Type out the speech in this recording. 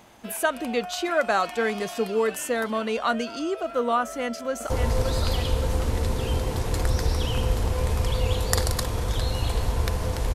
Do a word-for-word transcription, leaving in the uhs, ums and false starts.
It's something to cheer about during this awards ceremony on the eve of the Los Angeles. Angeles